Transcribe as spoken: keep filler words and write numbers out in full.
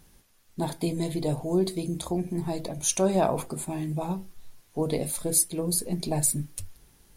Nachdem er wiederholt wegen Trunkenheit am Steuer aufgefallen war, wurde er fristlos entlassen.